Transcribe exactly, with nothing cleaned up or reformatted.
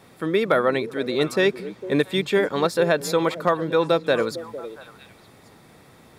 For me, by running it through the intake, in the future, unless it had so much carbon buildup that it was